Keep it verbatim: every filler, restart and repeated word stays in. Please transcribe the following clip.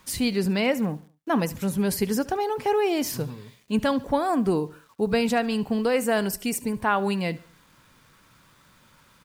Os filhos mesmo? Não, mas para os meus filhos eu também não quero isso. Uhum. Então, quando o Benjamin, com dois anos, quis pintar a unha